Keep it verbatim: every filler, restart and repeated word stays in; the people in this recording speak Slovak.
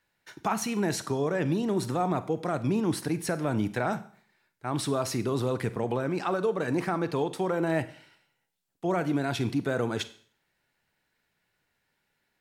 Pasívne skóre mínus dva má Poprad, mínus tridsaťdva Nitra. Tam sú asi dosť veľké problémy, ale dobre, necháme to otvorené. Poradíme našim tipérom ešte.